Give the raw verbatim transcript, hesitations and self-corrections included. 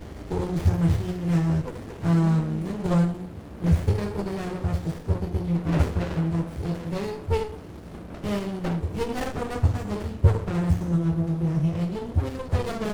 Kung samahin na um, yung one, mas tingnan ko na lang tapos pukitin yung passport and that's it. Very quick. And yun lang po, napakadali po para sa mga bumabiyahe. And yun po yung talaga